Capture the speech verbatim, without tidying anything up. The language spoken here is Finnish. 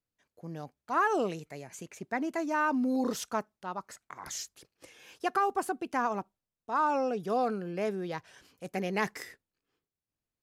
kun ne on kalliita ja siksipä niitä jää murskattavaksi asti. Ja kaupassa pitää olla paljon levyjä, että ne näkyy.